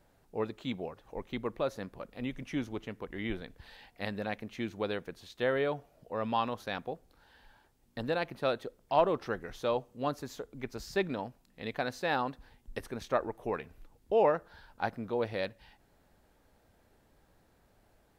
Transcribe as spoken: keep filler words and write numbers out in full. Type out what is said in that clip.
or the keyboard, or Keyboard Plus input, and you can choose which input you're using. And then I can choose whether if it's a stereo or a mono sample. And then I can tell it to auto trigger. So once it gets a signal, any kind of sound, it's going to start recording. Or I can go ahead